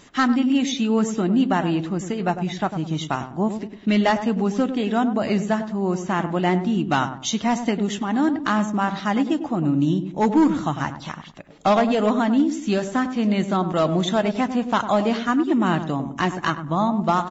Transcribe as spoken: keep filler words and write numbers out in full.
همدلی شیعه و سنی برای توسعه و پیشرفت کشور. گفت ملت بزرگ ایران با عزت و سربلندی و شکست دشمنان از مرحله کنونی عبور خواهد کرد. آقای روحانی سیاست نظام را مشارکت فعال همه مردم از اقوام و